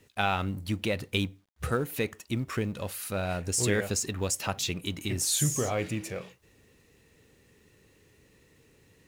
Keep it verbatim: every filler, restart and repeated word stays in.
um, you get a perfect imprint of uh, the surface oh, yeah. it was touching. It is it's super high detail.